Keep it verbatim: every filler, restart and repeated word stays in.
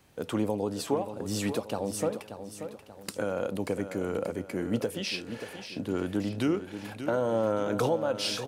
tous les vendredis soirs à dix-huit heures quarante-cinq, euh, donc avec, euh, avec huit affiches de, de Ligue deux, un grand match